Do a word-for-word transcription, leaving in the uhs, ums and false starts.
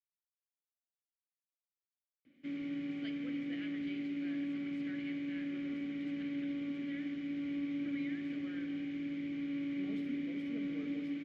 Like, what is the average age of uh, someone starting at that? Were most of them just kind of coming into their careers, or most of most of them were most